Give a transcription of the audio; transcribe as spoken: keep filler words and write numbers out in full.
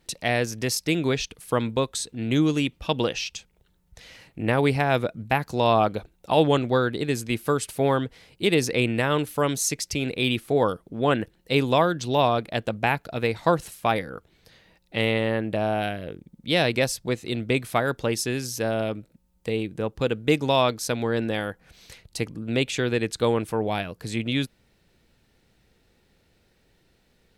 as distinguished from books newly published. Now we have backlog. All one word. It is the first form. It is a noun from sixteen eighty-four. One, a large log at the back of a hearth fire. And, uh, yeah, I guess within big fireplaces, uh, they, they'll put a big log somewhere in there to make sure that it's going for a while, because you use